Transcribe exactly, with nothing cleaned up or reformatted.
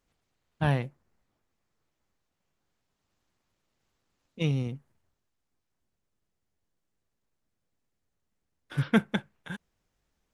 はい。ええ。